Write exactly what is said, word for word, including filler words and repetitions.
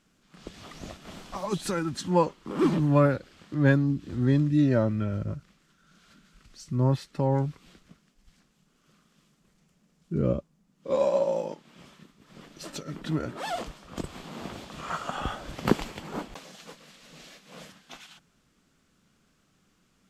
outside it's what wind, windy and uh, snowstorm. Yeah. Oh, start to it.